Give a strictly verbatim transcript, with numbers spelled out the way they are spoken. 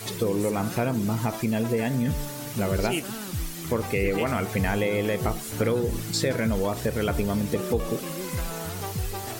esto lo lanzaran más a final de año, la verdad. Sí. Porque, sí. bueno, al final el iPad Pro se renovó hace relativamente poco.